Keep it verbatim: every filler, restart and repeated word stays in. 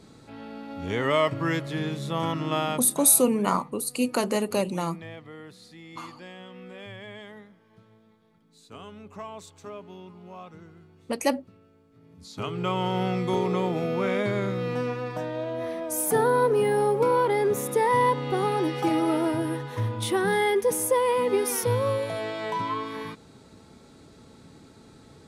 उसको सुनना, उसकी कदर करना। मतलब Some don't go nowhere. Some you wouldn't step on if you were trying to save your soul.